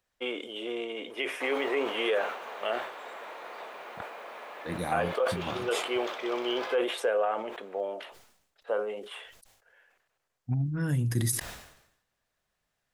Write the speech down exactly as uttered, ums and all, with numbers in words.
de, de filmes em dia, né? Legal. Aí tô assistindo aqui um filme Interestelar, muito bom, excelente. Ah, interessante.